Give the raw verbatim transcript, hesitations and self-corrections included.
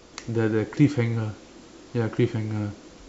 the the cliffhanger ya cliffhanger